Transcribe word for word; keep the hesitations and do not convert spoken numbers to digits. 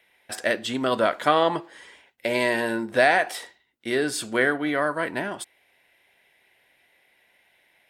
at gmail dot com, and that is where we are right now.